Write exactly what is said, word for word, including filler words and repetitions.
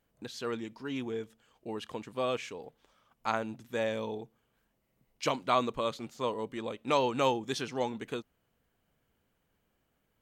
necessarily agree with or is controversial, and they'll jump down the person's throat or be like, no, no, this is wrong because